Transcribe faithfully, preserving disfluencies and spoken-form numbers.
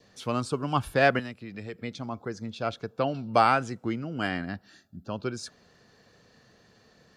falando sobre uma febre, né? Que de repente é uma coisa que a gente acha que é tão básico e não é, né? Então todo esse